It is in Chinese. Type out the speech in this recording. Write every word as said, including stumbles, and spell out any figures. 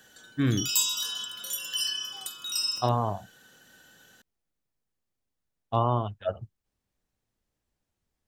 嗯。哦。哦，了解。